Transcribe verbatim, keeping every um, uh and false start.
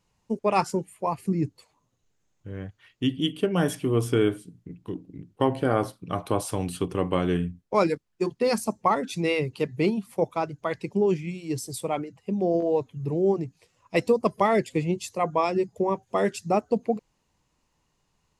o coração for aflito. É. E o que mais que você. Qual que é a atuação do seu trabalho aí? Olha, eu tenho essa parte, né, que é bem focada em parte de tecnologia, sensoramento remoto, drone. Aí tem outra parte que a gente trabalha com a parte da topografia.